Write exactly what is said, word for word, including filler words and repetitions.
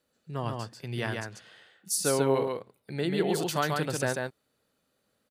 not, not in the, in end. the end. So, so maybe, maybe also, also trying, trying to understand